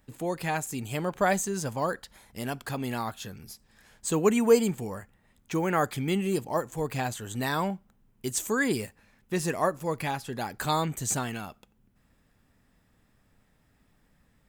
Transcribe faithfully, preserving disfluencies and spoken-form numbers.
forecasting hammer prices of art and upcoming auctions. So what are you waiting for? Join our community of art forecasters now. It's free. Visit art forecaster dot com to sign up.